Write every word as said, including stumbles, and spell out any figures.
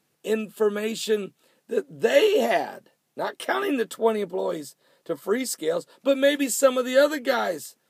information that they had, not counting the twenty employees to Freescale's, but maybe some of the other guys